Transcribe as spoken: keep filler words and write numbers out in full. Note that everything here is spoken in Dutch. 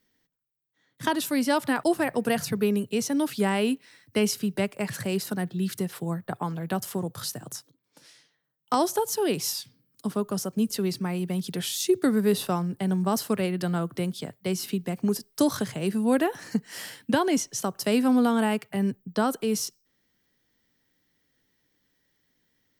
Ga dus voor jezelf naar of er oprecht verbinding is en of jij deze feedback echt geeft vanuit liefde voor de ander. Dat vooropgesteld. Als dat zo is, of ook als dat niet zo is, maar je bent je er super bewust van en om wat voor reden dan ook denk je, deze feedback moet toch gegeven worden, dan is stap twee van belangrijk en dat is